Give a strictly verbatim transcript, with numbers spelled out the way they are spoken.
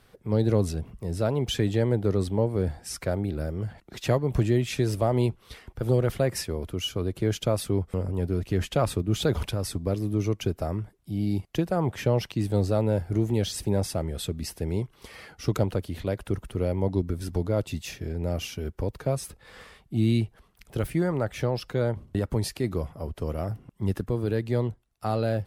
Moi drodzy, zanim przejdziemy do rozmowy z Kamilem, chciałbym podzielić się z Wami pewną refleksją. Otóż od jakiegoś czasu, no nie do jakiegoś czasu, od dłuższego czasu bardzo dużo czytam i czytam książki związane również z finansami osobistymi. Szukam takich lektur, które mogłyby wzbogacić nasz podcast i trafiłem na książkę japońskiego autora, Nietypowy region, ale